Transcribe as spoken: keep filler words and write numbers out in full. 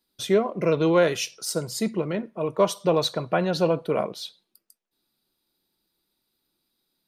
redueix sensiblement el cost de les campanyes electorals.